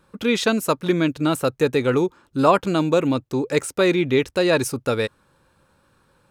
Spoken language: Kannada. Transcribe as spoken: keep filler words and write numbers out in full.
ನ್ಯೂಟ್ರಿಷನ್ ಸಪ್ಲಿಮೆಂಟ್ನ ಸತ್ಯತೆಗಳು ಲಾಟ್ ನಂಬರ್ ಮತ್ತು ಎಕ್ಸ್ಪೈರಿ ಡೇಟ್ ತಯಾರಿಸುತ್ತವೆ.